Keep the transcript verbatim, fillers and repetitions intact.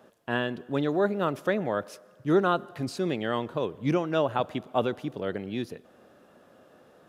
And when you're working on frameworks, you're not consuming your own code. You don't know how peop- other people are going to use it.